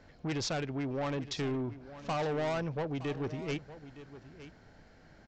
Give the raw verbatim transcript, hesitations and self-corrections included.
we decided we wanted to follow on what we did with the eight